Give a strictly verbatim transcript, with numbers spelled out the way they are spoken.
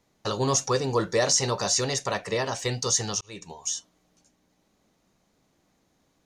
Algunos pueden golpearse en ocasiones para crear acentos en los ritmos.